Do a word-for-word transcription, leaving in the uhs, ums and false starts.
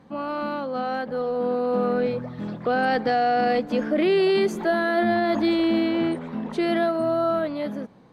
Молодой, подайте Христа ради, червонец